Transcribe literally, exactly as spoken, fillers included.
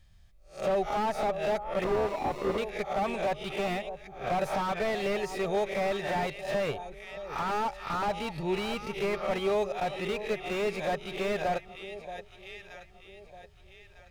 चौका शब्दक प्रयोग अतिरिक्त कम गतिकेँ दर्शाबै लेल सेहो कयल जाइत छै आ आदि धुरीथ के प्रयोग अतिरिक्त तेज गति के दर